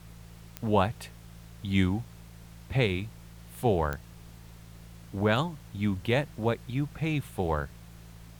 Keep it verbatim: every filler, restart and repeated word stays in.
What you pay for. Well, you get what you pay for.